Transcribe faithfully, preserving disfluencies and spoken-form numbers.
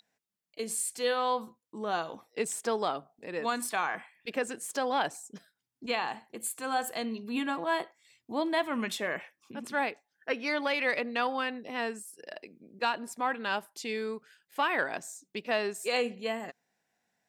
is still low. It's still low. It is. One star. Because it's still us. Yeah, it's still us. And you know what? We'll never mature. That's right. A year later, and no one has gotten smart enough to fire us because... Yeah, yeah.